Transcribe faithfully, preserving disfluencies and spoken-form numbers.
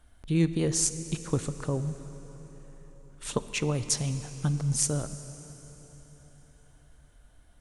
dubious, equivocal, fluctuating and uncertain.